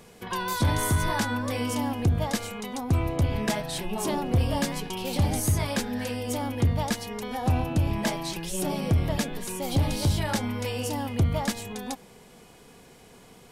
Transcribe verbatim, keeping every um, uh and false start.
Just tell me, tell me that you want me, that you want tell me, me that you care. Just say me, tell me that you love me, that you care. Say it, baby, say it. Just show me, tell me that you want